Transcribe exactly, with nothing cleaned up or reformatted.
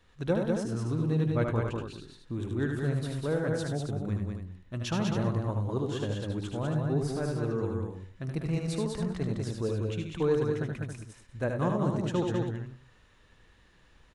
The darkness is illuminated by torches, whose weird flames flare and smoke in the wind, and shine down upon the little sheds which line both sides of the road, and contain so tempting a display of cheap toys and trinkets, that not only the children,